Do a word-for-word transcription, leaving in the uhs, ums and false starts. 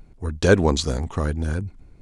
"We're dead ones then," cried Ned.